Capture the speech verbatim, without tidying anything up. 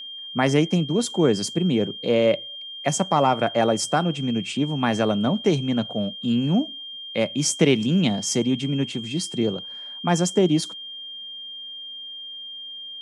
Mas aí tem duas coisas. Primeiro, é, essa palavra ela está no diminutivo, mas ela não termina com inho. É, estrelinha seria o diminutivo de estrela. Mas asterisco